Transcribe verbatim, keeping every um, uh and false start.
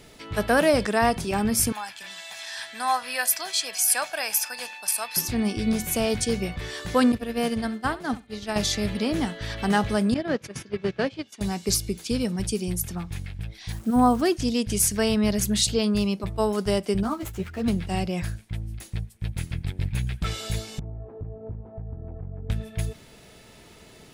которая играет Яну Симакину. Но в ее случае все происходит по собственной инициативе. По непроверенным данным, в ближайшее время она планирует сосредоточиться на перспективе материнства. Ну а вы делитесь своими размышлениями по поводу этой новости в комментариях.